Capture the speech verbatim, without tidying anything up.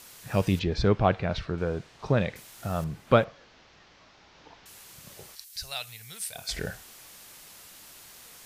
Healthy G S O podcast for the clinic. Um, but it's allowed me to move faster.